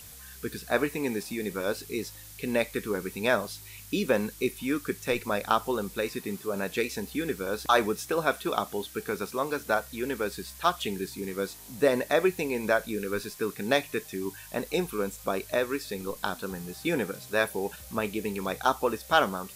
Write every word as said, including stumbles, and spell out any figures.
because everything in this universe is connected to everything else. Even if you could take my apple and place it into an adjacent universe, I would still have two apples, because as long as that universe is touching this universe, then everything in that universe is still connected to and influenced by every single atom in this universe. Therefore, my giving you my apple is paramount